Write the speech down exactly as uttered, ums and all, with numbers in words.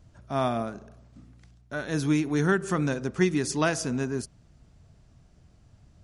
Uh, as we, we heard from the, the previous lesson, that this